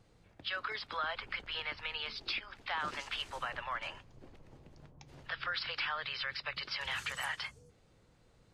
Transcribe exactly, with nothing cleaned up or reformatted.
Joker's blood could be in as many as two thousand people by the morning. The first fatalities are expected soon after that.